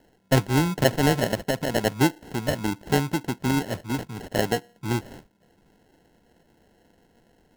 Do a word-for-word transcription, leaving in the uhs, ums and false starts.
As Green pessimist had expected that the book would not be turned too quickly as this misguided youth.